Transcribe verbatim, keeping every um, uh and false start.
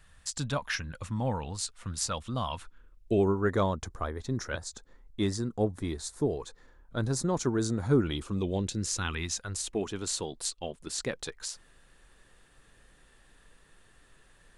Deduction of morals from self-love or a regard to private interest is an obvious thought and has not arisen wholly from the wanton sallies and sportive assaults of the skeptics.